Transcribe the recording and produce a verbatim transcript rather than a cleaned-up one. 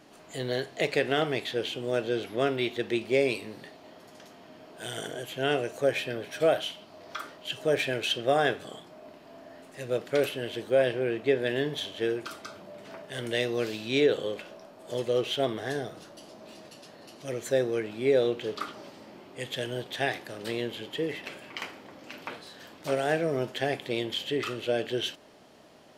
in an economic system where there's money to be gained, uh, it's not a question of trust. It's a question of survival. If a person is a graduate of a given institute and they were to yield, although some have, but if they were to yield, it, it's an attack on the institution. But I don't attack the institutions, I just